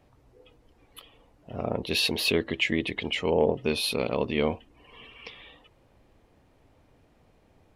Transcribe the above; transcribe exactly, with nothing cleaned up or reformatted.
Uh, just some circuitry to control this uh, L D O.